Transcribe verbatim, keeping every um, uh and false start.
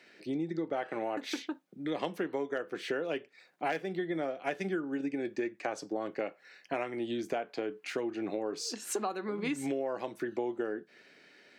You need to go back and watch Humphrey Bogart for sure. Like, I think you're gonna, I think you're really gonna dig Casablanca, and I'm gonna use that to Trojan horse some other movies. More Humphrey Bogart.